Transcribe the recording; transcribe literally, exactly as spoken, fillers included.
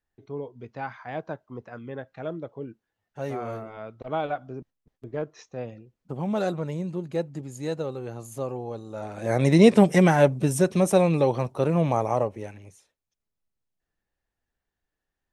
طرق بتاع حياتك متأمنة الكلام ده كله. ايوه ايوه. فده لا لا ب- بجد تستاهل. طب هما الألبانيين دول جد بزيادة ولا بيهزروا، ولا يعني دنيتهم ايه، مع بالذات مثلا لو هنقارنهم مع العرب يعني مثلا؟